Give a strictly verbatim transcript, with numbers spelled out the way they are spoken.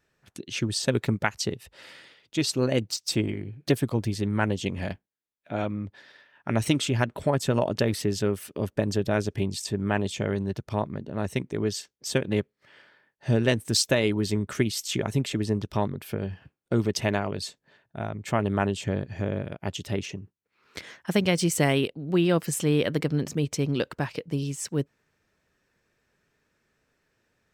that she was so combative just led to difficulties in managing her. Um, and I think she had quite a lot of doses of, of benzodiazepines to manage her in the department. And I think there was certainly a, her length of stay was increased. She, I think she was in department for over ten hours, um, trying to manage her, her agitation. I think, as you say, we obviously at the governance meeting look back at these with